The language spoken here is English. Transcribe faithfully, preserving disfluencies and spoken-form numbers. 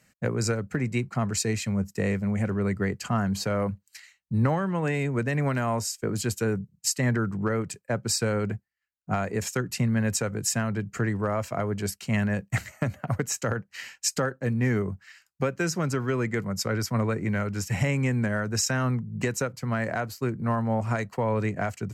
it was a pretty deep conversation with Dave, and we had a really great time. So normally with anyone else, if it was just a standard rote episode, uh, if thirteen minutes of it sounded pretty rough, I would just can it and I would start start anew. But this one's a really good one. So I just want to let you know, just hang in there. The sound gets up to my absolute normal high quality after the